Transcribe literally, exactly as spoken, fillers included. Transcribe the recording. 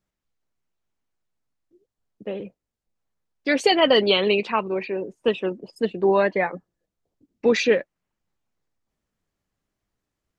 对，就是现在的年龄差不多是四十四十多这样。不是。